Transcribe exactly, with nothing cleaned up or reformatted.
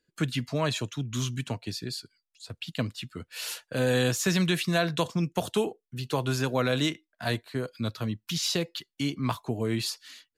petits points et surtout douze buts encaissés. Ça pique un petit peu. Euh, seizième de finale, Dortmund-Porto, victoire deux zéro à l'aller avec notre ami Piszczek et Marco Reus.